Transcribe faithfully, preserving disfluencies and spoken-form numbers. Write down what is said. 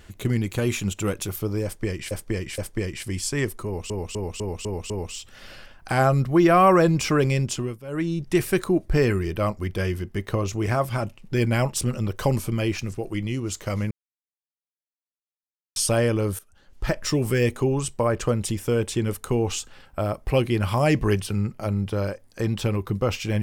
communications director for the F B H, F B H, F B H V C, of course, source, source, source, source, source. And we are entering into a very difficult period, aren't we, David? Because we have had the announcement and the confirmation of what we knew was coming. Sale of petrol vehicles by twenty thirty, and of course uh, plug-in hybrids and, and uh, internal combustion engines